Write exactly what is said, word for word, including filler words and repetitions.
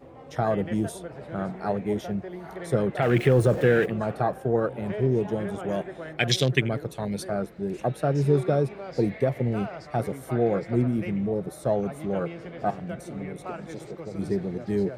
child abuse um, allegation. So Tyreek Hill's up there in my top four, and Julio Jones as well. I just don't think Michael Thomas has the upside as those guys, but he definitely has a floor, maybe even more of a solid floor um, in some of those games, just with what he's able to do.